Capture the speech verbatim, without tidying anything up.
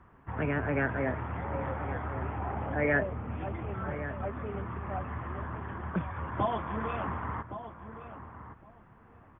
I got, I got, I got, I got, I got. I came into